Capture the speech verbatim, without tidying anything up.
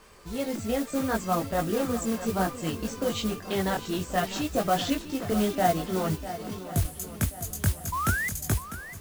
Герри Свенсон назвал проблемы с мотивацией. Источник Энархии. Сообщить об ошибке. Комментарий ноль.